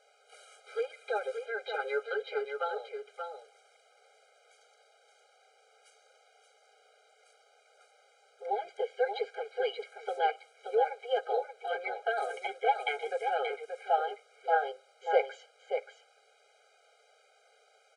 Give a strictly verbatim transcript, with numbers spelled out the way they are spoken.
Please start a search on your Bluetooth phone. Once the search is complete, select your vehicle on your phone and then enter the code five nine six six.